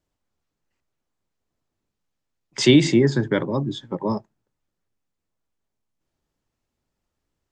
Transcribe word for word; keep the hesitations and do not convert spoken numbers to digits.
Sí, sí, eso es verdad, eso es verdad.